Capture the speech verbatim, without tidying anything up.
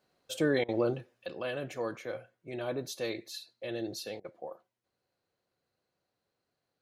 Chester, England, Atlanta, Georgia, United States, and in Singapore.